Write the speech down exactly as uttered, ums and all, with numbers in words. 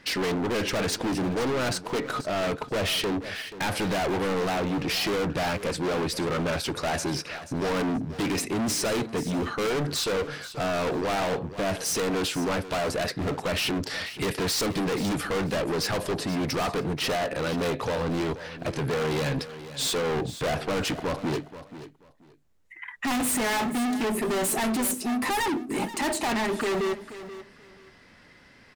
Shereen, we're going to try to squeeze in one last quick uh, question. After that, we're going to allow you to share back, as we always do in our master classes, one biggest insight that you heard. So uh, while Beth Sanders from LifeBio is asking her question, if there's something that you've heard that was helpful to you, drop it in the chat, and I may call on you at the very end. So Beth, why don't you come off mute? Hi, Sarah. Thank you for this. I just, you kind of touched on it a good